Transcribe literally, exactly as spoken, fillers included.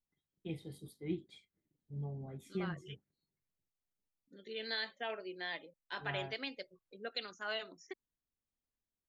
Eso es susodicho. No hay ciencia. Vale, no tiene nada extraordinario. Claro. Aparentemente, pues, es lo que no sabemos.